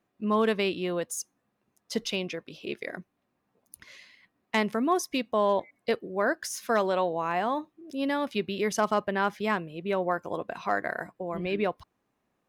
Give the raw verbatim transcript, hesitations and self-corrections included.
motivate you. It's to change your behavior. And for most people, it works for a little while. You know, if you beat yourself up enough, yeah, maybe you'll work a little bit harder, or mm-hmm. maybe you'll